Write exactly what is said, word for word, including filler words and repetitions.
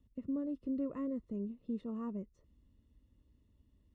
If money can do anything, he shall have it.